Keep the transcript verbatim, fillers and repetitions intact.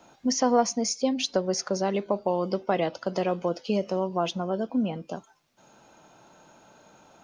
Мы согласны с тем, что вы сказали по поводу порядка доработки этого важного документа.